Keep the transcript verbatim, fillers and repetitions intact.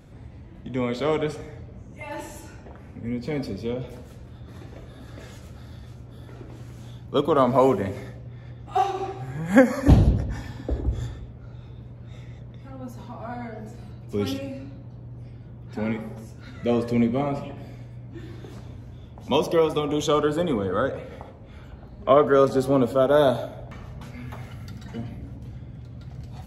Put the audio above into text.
You doing shoulders? Yes. In the trenches, yeah? Look what I'm holding. Oh. That was hard. Push. twenty. Those twenty pounds? Most girls don't do shoulders anyway, right? All girls just want a fat ass.